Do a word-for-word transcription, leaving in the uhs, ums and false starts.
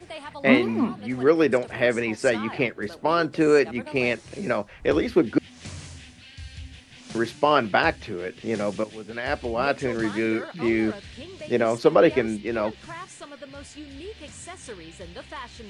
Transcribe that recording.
and you really don't have any say. You can't respond to it. You can't, you know, at least with Google, respond back to it, you know, but with an Apple iTunes review, you, you know, somebody can, you know,